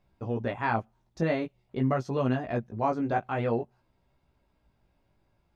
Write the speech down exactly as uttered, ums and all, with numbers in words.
the hold they have today in Barcelona at wasm dot i o.